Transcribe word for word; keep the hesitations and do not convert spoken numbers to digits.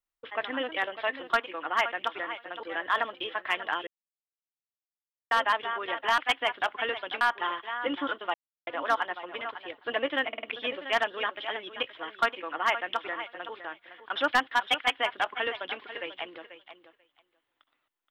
Gott Himmel und Erde und Zeug und Bräutigung, aber halt dann doch wieder nicht, sondern so, dann Adam und Eva, Kain und Abel. Da, David und Goliath, bla, Sex, Sex und Apokalypse und Jünger, bla, Sintflut und so weiter. Oder auch andersrum, wen interessiert. So in der Mitte dann endlich Jesus, ja dann so, ihr habt euch alle lieb, nix was, Kreuzigung, aber halt dann doch wieder nicht, sondern Ostern. Am Schluss ganz krass, Sex, Sex, Sex und Apokalypse und jüngstes Gericht, Ende.